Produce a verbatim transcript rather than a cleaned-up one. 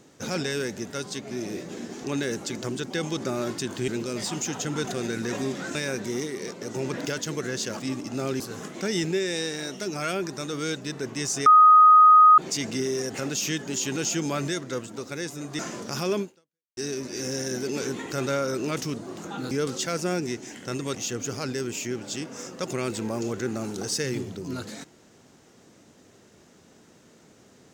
할래외 기타 찍기 오늘 지금 담자 때보다 지 되는 걸 심슈 첨부터는 레고 해야게 공부 개첨을 해서 이날이서 다 이내 딱 가랑 단도 왜 디스 지기 단도 슈트 슈너 슈 만데부터 그래서 할람 단다 나투 여 차장이 단도 뭐 셔셔 할래외 슈지 다 그런 좀 망고 전 남자 세요도